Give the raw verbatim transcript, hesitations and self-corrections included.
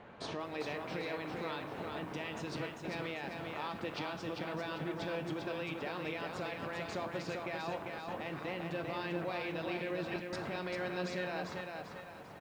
Strongly that trio in front, and dances with Kamiat. After just looking around, who turns with the lead down the outside, Frank's opposite Gal, and then Divine Way. The leader is Kamiat in the center.